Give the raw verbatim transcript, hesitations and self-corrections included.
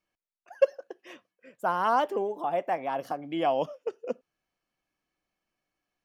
สาธุขอให้แต่งงานครั้งเดียว